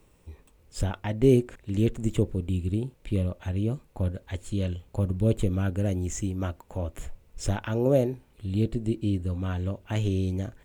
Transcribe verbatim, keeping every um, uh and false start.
Saa adek, liet dhi chopo digri piero ariyo kod achiel kod boche mag ranyisi mag koth. Saa ang'wen, liet dhi idho malo ahinya